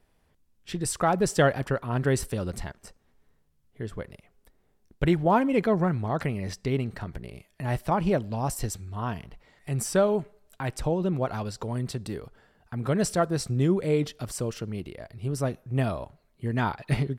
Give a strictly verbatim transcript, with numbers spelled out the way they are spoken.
She described the start after Andre's failed attempt. Here's Whitney. But he wanted me to go run marketing in his dating company, and I thought he had lost his mind. And so I told him what I was going to do. I'm going to start this new age of social media. And he was like, no, you're not. You're